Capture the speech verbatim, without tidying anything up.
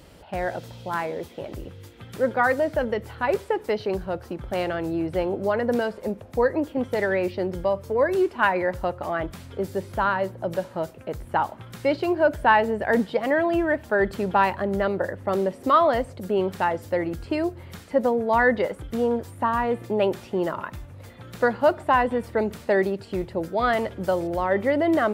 pair of pliers handy. Regardless of the types of fishing hooks you plan on using, one of the most important considerations before you tie your hook on is the size of the hook itself. Fishing hook sizes are generally referred to by a number, from the smallest being size thirty-two to the largest being size nineteen aught. For hook sizes from thirty-two to one, the larger the number,